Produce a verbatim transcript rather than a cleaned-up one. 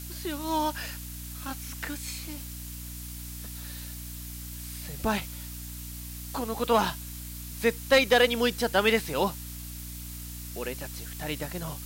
しよう、恥ずかしい。先輩、このことは絶対誰にも言っちゃダメですよ。俺たち二人だけの